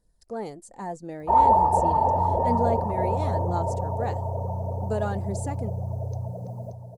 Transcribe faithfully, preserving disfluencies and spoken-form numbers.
glance as Marianne had seen it, and like Marianne lost her breath. But on her second